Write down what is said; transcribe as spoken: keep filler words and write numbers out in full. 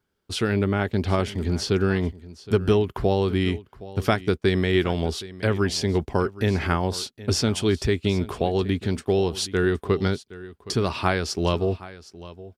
into Macintosh and considering the build quality, the fact that they made almost every single part in-house, essentially taking quality control of stereo equipment to the highest level.